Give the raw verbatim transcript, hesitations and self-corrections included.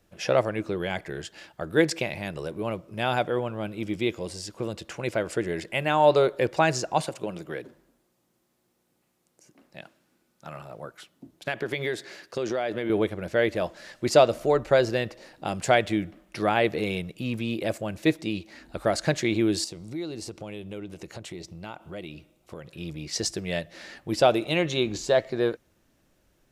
shut off our nuclear reactors. Our grids can't handle it. We want to now have everyone run E V vehicles. This is equivalent to twenty-five refrigerators. And now all the appliances also have to go into the grid. Yeah, I don't know how that works. Snap your fingers, close your eyes, maybe you'll wake up in a fairy tale. We saw the Ford president um, tried to drive an E V F one fifty across country. He was severely disappointed and noted that the country is not ready for an E V system yet. We saw the energy executive